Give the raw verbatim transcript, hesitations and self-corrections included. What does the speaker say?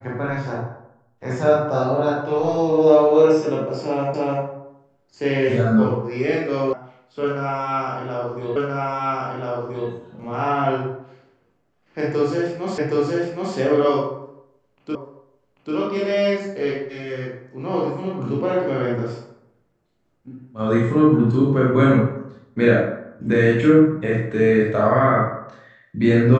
qué pereza. Esa adaptadora toda hora se la pasa se Guiando. corriendo, suena el audio, suena el audio mal. Entonces, no sé, bro. Tú, tú no tienes eh, eh, unos audífonos Bluetooth para que me vendas. Audífonos Bluetooth, pues bueno, mira, de hecho, este, estaba viendo